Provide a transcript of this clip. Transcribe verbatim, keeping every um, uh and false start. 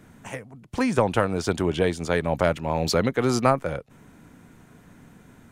Hey, please don't turn this into a Jason's hating on Patrick Mahomes segment, because this is not that.